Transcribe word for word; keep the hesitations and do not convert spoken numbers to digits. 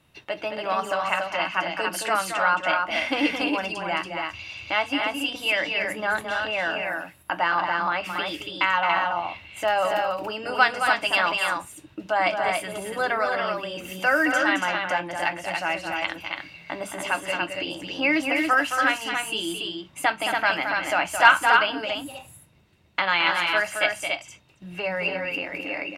but then you also have to have a good strong drop it if you want to do that. Now, as you can see here, he does not care about my feet at all. So we move on to something else, but this is literally the third time I've done this exercise with him. And this is how good he's being. Here's the first time you see something from him. So I stop moving, and I ask for a sit. Very, very, very, very